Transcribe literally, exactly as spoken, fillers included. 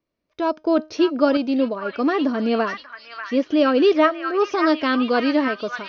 टपको ठिक गरिदिनु भएकोमा धन्यवाद। यसले अहिले राम्रोसँग काम गरिरहेको छ।